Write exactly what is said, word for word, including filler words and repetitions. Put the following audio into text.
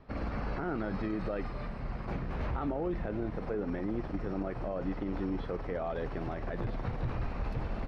I don't know, dude, like, I'm always hesitant to play the minis because I'm like, oh, these games are going to be so chaotic, and like, I just,